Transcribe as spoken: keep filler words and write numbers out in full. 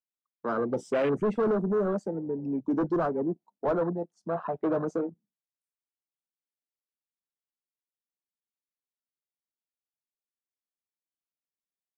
يعني بس يعني مفيش ولا أغنية مثلا من الجداد دول عجبوك، ولا أغنية بتسمعها كده مثلا؟